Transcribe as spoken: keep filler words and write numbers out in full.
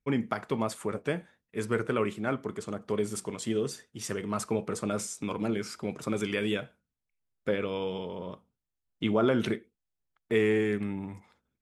un impacto más fuerte es verte la original porque son actores desconocidos y se ven más como personas normales, como personas del día a día. Pero igual el... ri- em,